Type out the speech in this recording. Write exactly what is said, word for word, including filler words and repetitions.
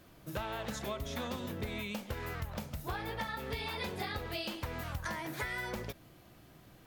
That is what you'll be. What about Finn and Dumpy? I'm happy.